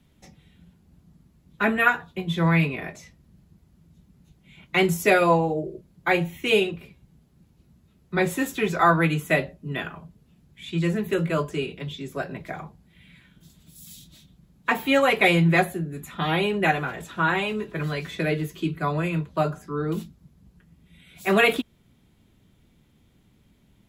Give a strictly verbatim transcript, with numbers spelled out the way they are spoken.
I'm not enjoying it. And so I think my sister's already said no. She doesn't feel guilty and she's letting it go. I feel like I invested the time, that amount of time, that I'm like, should I just keep going and plug through? And when I keep